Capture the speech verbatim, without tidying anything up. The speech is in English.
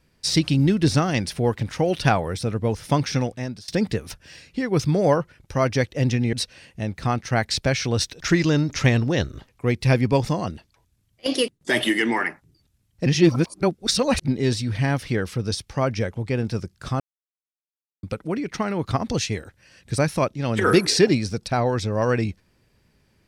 seeking new designs for control towers that are both functional and distinctive. Here with more, project engineers and contract specialist Trelin Tran Nguyen. Great to have you both on. Thank you. Thank you. Good morning. And as you the selection is you have here for this project, we'll get into the content, but what are you trying to accomplish here? Because I thought, you know, in sure. the big cities, the towers are already